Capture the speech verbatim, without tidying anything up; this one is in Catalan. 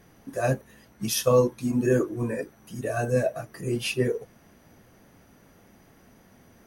gat i sol tindre una tirada a créixer o